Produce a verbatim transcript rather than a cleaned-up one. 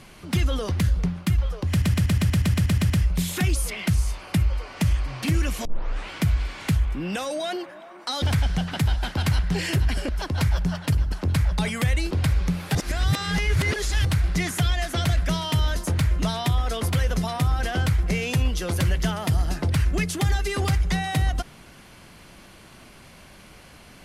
Give a look. Faces. Beautiful. No one. Are you ready? Guys in the shop. Designers are the gods. Models play the part of angels in the dark. Which one of you would